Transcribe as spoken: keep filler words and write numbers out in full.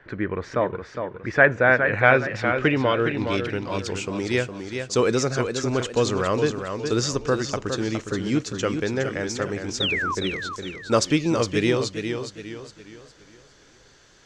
to be able to sell this. Besides that, it has some pretty moderate engagement on social media, so it doesn't have too much buzz around it. So this is the perfect opportunity for you to jump in there and start making some different videos. Now, speaking of videos,